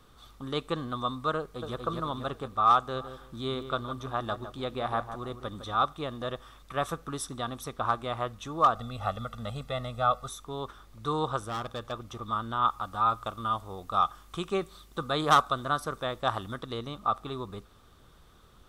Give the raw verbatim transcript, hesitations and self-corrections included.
लेकिन नवंबर यकम नवंबर के बाद ये कानून जो है लागू किया गया है। पूरे पंजाब के अंदर ट्रैफिक पुलिस की जानिब से कहा गया है जो आदमी हेलमेट नहीं पहनेगा उसको दो हज़ार रुपये तक जुर्माना अदा करना होगा। ठीक है, तो भाई आप पंद्रह सौ रुपये का हेलमेट ले लें, आपके लिए वो बेहतर